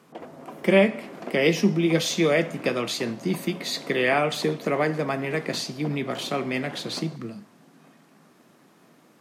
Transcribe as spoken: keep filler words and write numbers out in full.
Crec que és obligació ètica dels científics crear el seu treball de manera que sigui universalment accessible.